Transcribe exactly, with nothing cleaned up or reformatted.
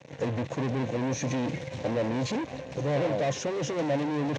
এই দুঃখের উপর কর্মসূচি আমরা নিয়েছি এবং তার সঙ্গে সঙ্গে মাননীয়